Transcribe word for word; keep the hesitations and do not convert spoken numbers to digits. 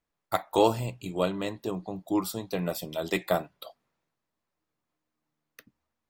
Acoge igualmente un concurso internacional de canto.